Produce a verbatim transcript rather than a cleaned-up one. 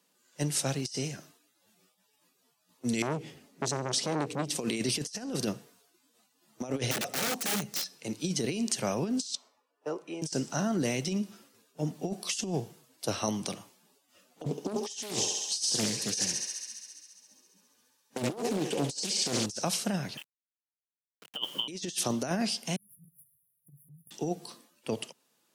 en farizeeën. Nee, we zijn waarschijnlijk niet volledig hetzelfde. Maar we hebben altijd, en iedereen trouwens, wel eens een aanleiding om ook zo te handelen. Om ook zo streng te zijn. We mogen het ons echt wel eens afvragen. Jezus vandaag ook tot